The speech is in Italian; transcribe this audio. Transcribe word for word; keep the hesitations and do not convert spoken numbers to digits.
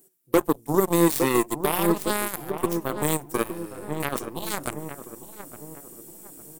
dopo due mesi di barba, finalmente casa nuova,